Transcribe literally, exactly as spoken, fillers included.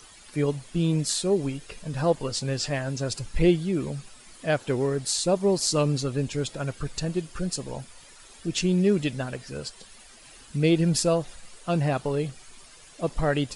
feel being so weak and helpless in his hands as to pay you, afterwards, several sums of interest on a pretended principal, which he knew did not exist, made himself, unhappily, a party to